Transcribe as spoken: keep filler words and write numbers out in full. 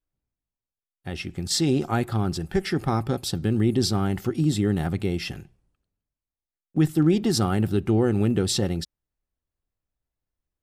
As you can see, icons and picture pop-ups have been redesigned for easier navigation. With the redesign of the door and window settings,